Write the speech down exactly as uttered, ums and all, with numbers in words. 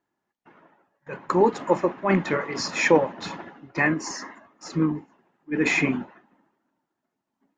The coat of a pointer is short, dense, smooth, with a sheen.